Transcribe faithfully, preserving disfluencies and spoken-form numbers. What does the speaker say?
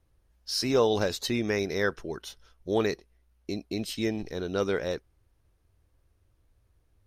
Seoul has two main airports, one at Incheon and another at